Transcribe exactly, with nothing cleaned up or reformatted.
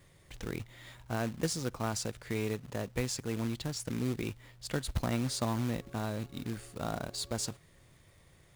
three. Uh, this is a class I've created that basically, when you test the movie, starts playing a song that uh, you've uh, specified.